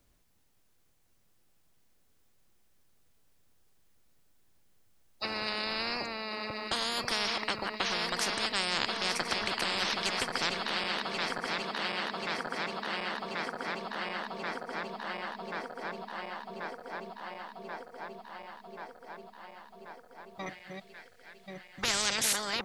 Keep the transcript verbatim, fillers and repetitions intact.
Hmm, oke, aku paham. Maksudnya kayak ya tetap di tengah gitu kan. Balance